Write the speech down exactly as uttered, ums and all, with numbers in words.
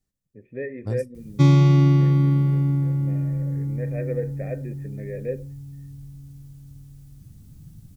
بتلاقي بس فعلا ال- ال- ال- لما الناس عايزه بقت تعدل في المجالات،